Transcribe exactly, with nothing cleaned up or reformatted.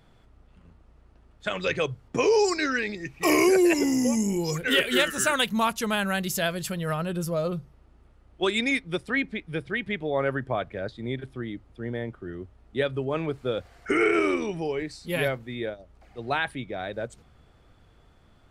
Sounds like a boonering. Ooh. Yeah, you have to sound like Macho Man Randy Savage when you're on it as well. Well, you need the three pe the three people on every podcast. You need a three three man crew. You have the one with the whoo voice. Yeah. You have the uh, the laughy guy. That's